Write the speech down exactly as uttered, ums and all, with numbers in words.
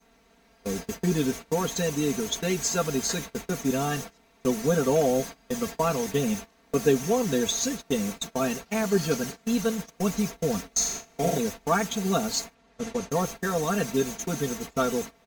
They defeated North San Diego State seventy-six to fifty-nine to win it all in the final game. But they won their six games by an average of an even twenty points, only a fraction less than what North Carolina did in sweeping of the title